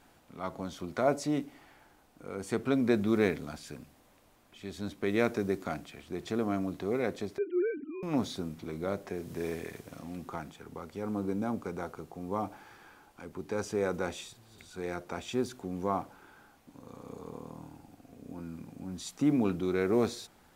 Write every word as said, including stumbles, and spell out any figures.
la consultații se plâng de dureri la sân și sunt speriate de cancer. Și de cele mai multe ori aceste dureri nu sunt legate de un cancer. Ba chiar mă gândeam că dacă cumva ai putea să-i adași, să-i atașezi cumva uh, un, un stimul dureros